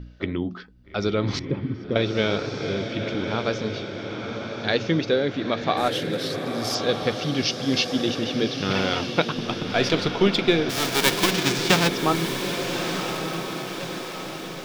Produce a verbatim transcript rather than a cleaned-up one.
genug. Also, da muss da muss gar nicht mehr, äh, viel tun. Ja, weiß nicht. Ja, ich fühle mich da irgendwie immer verarscht. Das dieses, äh, perfide Spiel spiele ich nicht mit. Ja, ja. Aber ich glaube, so kultige so so der kultige Sicherheitsmann